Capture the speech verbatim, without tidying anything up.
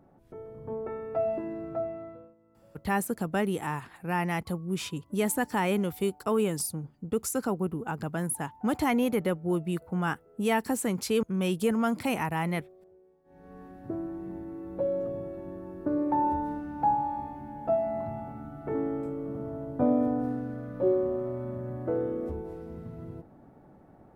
ta suka bari a rana ta bushe, ya saka ya nufi ƙauyensu, duk suka gudu a gabansa. Mutane da dabbobi kuma ya kasance mai girman kai a ranar.